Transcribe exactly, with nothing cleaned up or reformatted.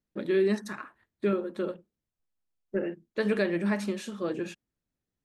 我就有点傻，就就对，但就感觉就还挺适合，就是。